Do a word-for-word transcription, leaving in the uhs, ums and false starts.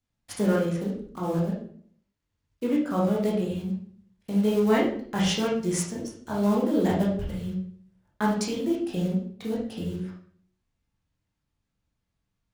Slowly, however, he recovered again, and they went a short distance along the level plain until they came to a cave.